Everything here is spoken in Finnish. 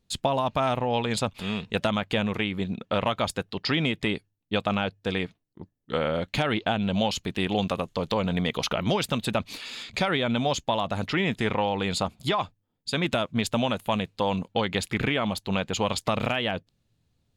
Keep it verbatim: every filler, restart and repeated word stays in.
palaa päärooliinsa. Mm. Ja tämä Keanu Reevesin rakastettu Trinity, jota näytteli äh, Carrie-Anne Moss, piti luntata toi toinen nimi, koska en muistanut sitä. Carrie-Anne Moss palaa tähän Trinity-rooliinsa. Ja se, mitä, mistä monet fanit on oikeasti riemastuneet ja suorastaan räjäyttäneet